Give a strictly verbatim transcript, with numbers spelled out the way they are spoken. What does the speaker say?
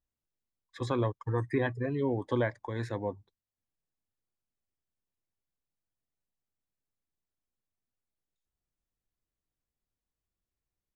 خصوصا لو كررتيها تاني وطلعت كويسة برضه.